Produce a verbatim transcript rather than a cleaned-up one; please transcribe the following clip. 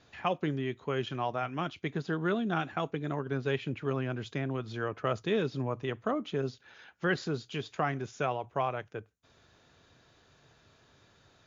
helping the equation all that much, because they're really not helping an organization to really understand what Zero Trust is and what the approach is, versus just trying to sell a product that